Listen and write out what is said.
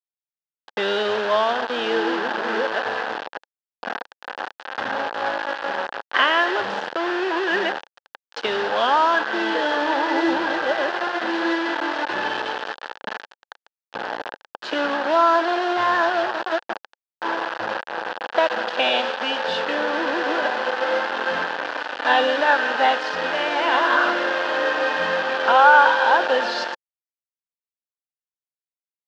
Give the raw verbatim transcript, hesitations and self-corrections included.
to want you. I'm a fool to want you. To want a love that can't be true. A love that's there, or others